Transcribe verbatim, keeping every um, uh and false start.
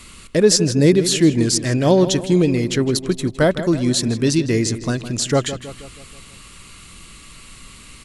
Edison's native shrewdness and knowledge of human nature was put to practical use in the busy days of plant construction.